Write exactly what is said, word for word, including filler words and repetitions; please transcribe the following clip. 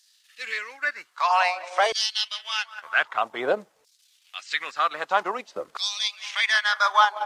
They're here already. Calling freighter number one. Well, that can't be them. Our signals hardly had time to reach them. Calling freighter number one.